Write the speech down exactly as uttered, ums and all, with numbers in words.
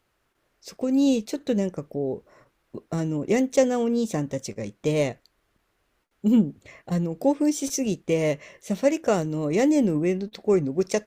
そこにちょっとなんかこう、あの、やんちゃなお兄さんたちがいて、うん、あの、興奮しすぎて、サファリカーの屋根の上のところに登っちゃっ